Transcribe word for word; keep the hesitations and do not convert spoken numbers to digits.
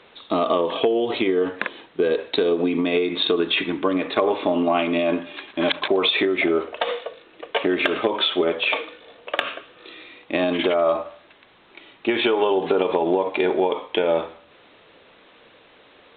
uh, a hole here that uh, we made so that you can bring a telephone line in, and of course here's your here's your hook switch, and uh, gives you a little bit of a look at what uh,